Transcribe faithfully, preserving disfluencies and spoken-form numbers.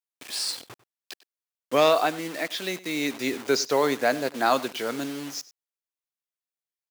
Well, I mean, actually, the, the, the story then that now the Germans